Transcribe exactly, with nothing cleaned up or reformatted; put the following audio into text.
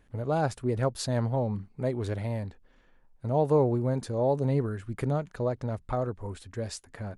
When at last we had helped Sam home, night was at hand, and although we went to all the neighbors, we could not collect enough powder post to dress the cut.